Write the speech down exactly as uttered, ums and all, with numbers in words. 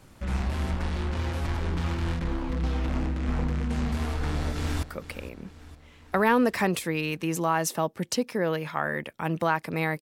Cocaine. Around the country, these laws fell particularly hard on Black Americans.